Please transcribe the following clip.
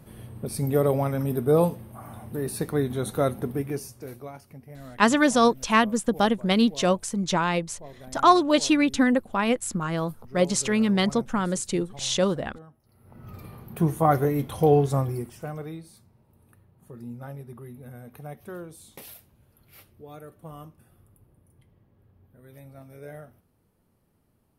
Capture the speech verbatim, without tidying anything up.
what Singyoto wanted me to build. Basically just got the biggest uh, glass container. As a result, Tad was the butt of many jokes and jibes, to all of which he returned a quiet smile, registering a mental promise to show them. Two five eight holes on the extremities for the ninety degree uh, connectors, water pump, everything's under there.